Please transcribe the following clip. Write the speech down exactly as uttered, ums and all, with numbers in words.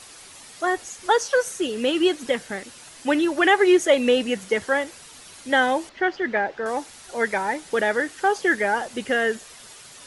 Let's let's just see. Maybe it's different. When you whenever you say maybe it's different, no, trust your gut, girl or guy, whatever. Trust your gut because